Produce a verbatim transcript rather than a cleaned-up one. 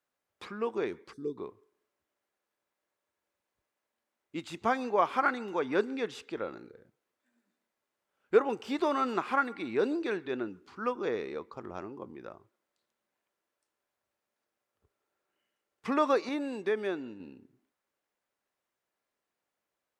플러그예요. 플러그. 이 지팡이과 하나님과 연결시키라는 거예요. 여러분, 기도는 하나님께 연결되는 플러그의 역할을 하는 겁니다. 플러그 인 되면